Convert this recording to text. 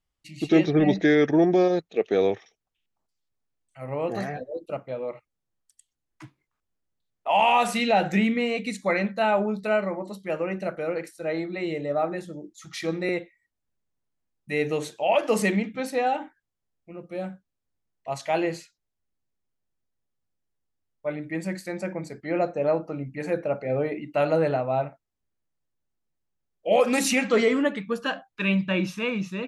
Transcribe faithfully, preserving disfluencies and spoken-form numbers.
Yo entonces diecisiete busqué rumba, trapeador. arroba Ah, trapeador. Oh, sí, la Dream X cuarenta Ultra, robot aspirador y trapeador extraíble y elevable, su succión de, de dos, oh, doce mil P S A, uno P A, pascales. Para limpieza extensa con cepillo lateral, autolimpieza de trapeador y tabla de lavar. Oh, no es cierto, y hay una que cuesta treinta y seis, ¿eh?